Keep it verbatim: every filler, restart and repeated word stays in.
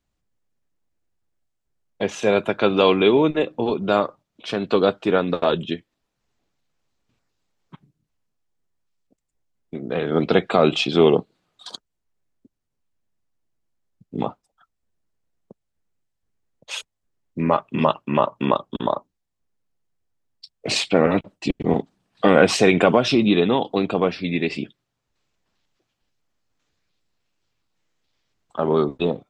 Essere attaccato da un leone o da cento gatti randaggi? Eh, con tre calci solo. Ma, ma, ma, ma, ma, ma. Aspetta un attimo. Allora, essere incapace di dire no o incapace di dire sì? Allora,